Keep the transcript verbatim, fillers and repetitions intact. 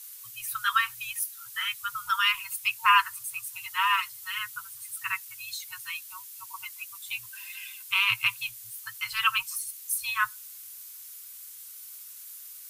isso não é visto, né? Quando não é respeitada essa sensibilidade, né? Todas essas características aí que eu, que eu comentei contigo, é, é que geralmente se a